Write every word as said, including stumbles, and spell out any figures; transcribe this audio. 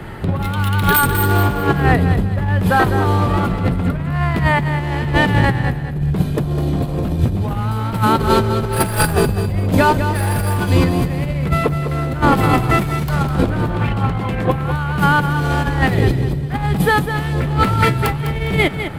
Why does our heart distress? Why it got there on his face? No, no, no. Why there's a thing